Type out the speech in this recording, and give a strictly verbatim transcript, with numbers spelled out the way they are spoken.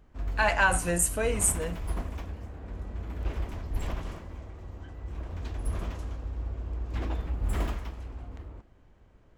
Ah, às vezes foi isso, né?